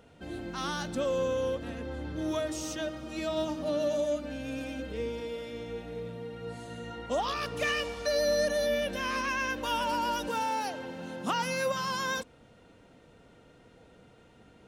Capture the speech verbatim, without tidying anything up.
adore and worship your holy name. Oh, can be the